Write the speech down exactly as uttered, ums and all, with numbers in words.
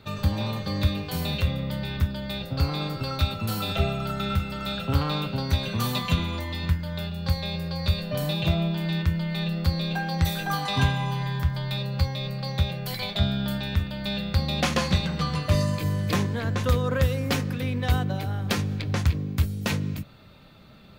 Una torre